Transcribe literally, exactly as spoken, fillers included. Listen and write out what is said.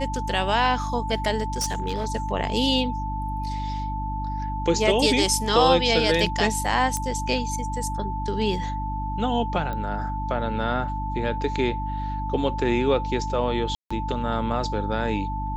de tu trabajo? ¿Qué tal de tus amigos de por ahí? Pues ¿Ya todo bien, tienes todo novia? ¿Ya te excelente. casaste? ¿Qué hiciste con tu vida? No, para nada, para nada. Fíjate que, como te digo, aquí he estado yo solito nada más, ¿verdad? Y